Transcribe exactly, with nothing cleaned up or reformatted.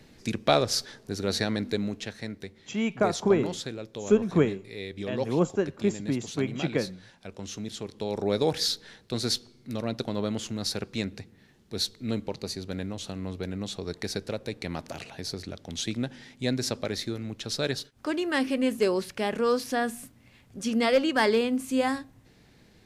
extirpadas. Desgraciadamente mucha gente desconoce el alto valor eh, biológico que tienen estos animales al consumir sobre todo roedores. Entonces, normalmente cuando vemos una serpiente, pues no importa si es venenosa o no es venenosa o de qué se trata, hay que matarla. Esa es la consigna y han desaparecido en muchas áreas. Con imágenes de Oscar Rosas, Ginarelli Valencia,